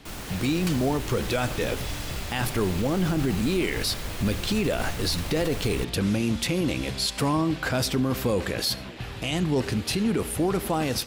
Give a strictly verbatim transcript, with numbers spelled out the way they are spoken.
Being more productive. After one hundred years, Makita is dedicated to maintaining its strong customer focus and will continue to fortify its